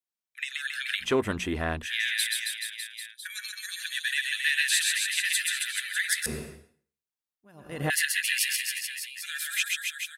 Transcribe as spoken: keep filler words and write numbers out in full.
Children she had. Well, it has.